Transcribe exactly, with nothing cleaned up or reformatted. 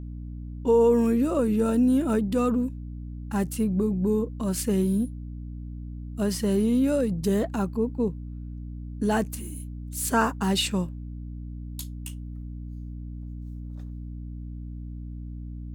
Oòrùn yóò yọ ní Ọjọ́rú àti gbogbo ọ̀sẹ̀ yìí. Ọ̀sẹ̀ yìí yóò jẹ́ àkókò láti sá aṣọ.